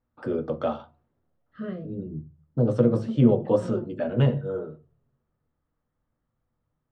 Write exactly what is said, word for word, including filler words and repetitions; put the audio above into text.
くとか、はい。うん。なんかそれこそ火を起こすみたいなね。うん。